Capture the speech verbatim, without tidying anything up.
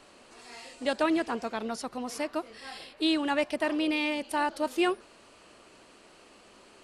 de otoño, tanto carnosos como secos, y una vez que termine esta actuación,